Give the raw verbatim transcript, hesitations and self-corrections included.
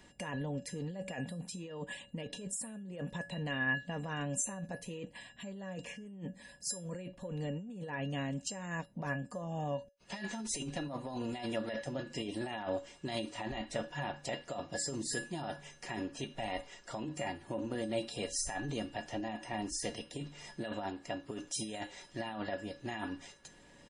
การลงทุนและการท่องเที่ยวในเขตสามเหลี่ยมพัฒนาระหว่างสามประเทศให้หลายขึ้นส่งฤทธิ์ผลเงินมีรายงานจากบางกอกท่านทองสิงห์ธรรมวงศ์นายกรัฐมนตรีลาวในฐานะเจ้าภาพจัดกองประชุมสุดยอดครั้งที่แปดของการร่วมมือในเขตสามเหลี่ยมพัฒนาทางเศรษฐกิจระหว่างกัมพูชีลาวและเวียดนาม